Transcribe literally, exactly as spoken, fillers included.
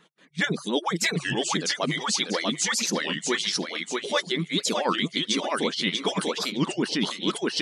任何未经允许的传播行为归属归属，欢迎与九二零一工作室工作室合作室合作室。